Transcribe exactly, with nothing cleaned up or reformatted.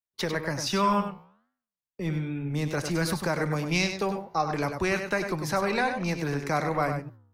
escuchar la canción, eh, mientras iba en su carro en movimiento, abre la puerta y comienza a bailar mientras el carro va en